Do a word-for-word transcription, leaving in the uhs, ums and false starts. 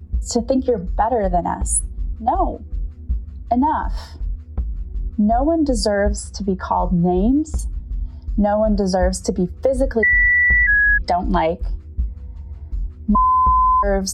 to think you're better than us. No, enough. No one deserves to be called names. No one deserves to be physically don't like. No one deserves